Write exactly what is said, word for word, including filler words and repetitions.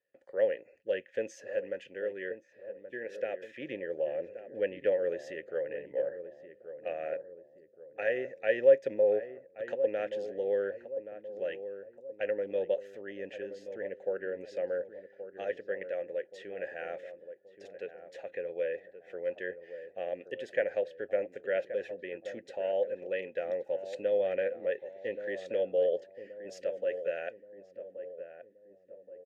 growing. Like Vince had mentioned earlier, you're going to stop feeding your lawn when you don't really see it growing anymore. Uh, I I like to mow a couple notches lower. Like I normally mow about three inches, three and a quarter in the summer. I like to bring it down to like two and a half just to tuck it away for winter. Um, it just kind of helps prevent the grass blades from being too tall and laying down with all the snow on it. It might increase snow mold and stuff like that.